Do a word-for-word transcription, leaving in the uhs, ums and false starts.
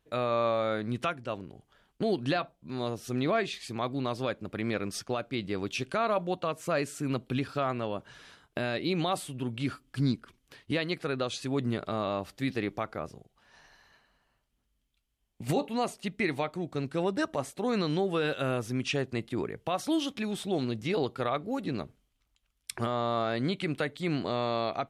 э, не так давно. Ну, для сомневающихся могу назвать, например, «Энциклопедия ВЧК», работа отца и сына Плеханова, э, и массу других книг. Я некоторые даже сегодня э, в Твиттере показывал. Вот у нас теперь вокруг эн ка вэ дэ построена новая э, замечательная теория. Послужит ли условно дело Карагодина э, неким таким э,